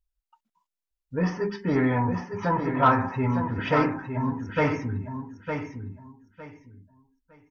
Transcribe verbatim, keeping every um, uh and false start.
This experience sensitized him to shapes and spaces.